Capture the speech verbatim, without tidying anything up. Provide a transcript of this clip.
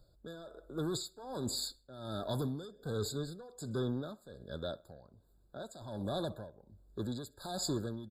Now, the response uh, of a meek person is not to do nothing at that point. That's a whole nother problem. If you're just passive and you